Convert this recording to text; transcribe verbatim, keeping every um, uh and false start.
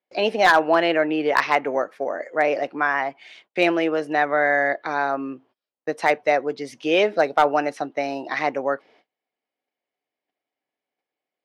anything that I wanted or needed, I had to work for it, right? Like my family was never um, the type that would just give. Like if I wanted something, I had to work